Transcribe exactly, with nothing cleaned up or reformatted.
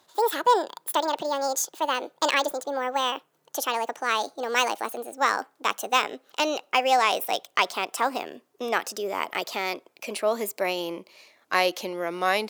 things happen starting at a pretty young age for them, and I just need to be more aware to try to, like, apply, you know, my life lessons as well back to them. And I realized, like, I can't tell him not to do that. I can't control his brain. I can remind